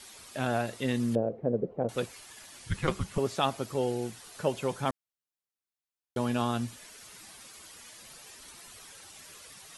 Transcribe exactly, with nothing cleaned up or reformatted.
uh, in uh, kind of the Catholic, the Catholic philosophical, cultural conversation going on.